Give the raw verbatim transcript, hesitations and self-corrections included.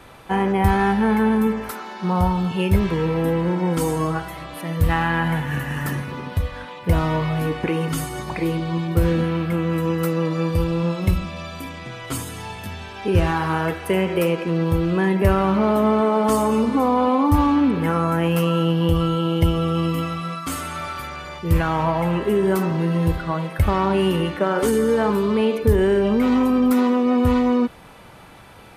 นะมองเห็นบัวสลางลอยปริมริมบึงอยากจะเด็ดมาดองหอมหน่อยลองเอื้อมมือค่อยๆก็เอื้อมไม่ถึง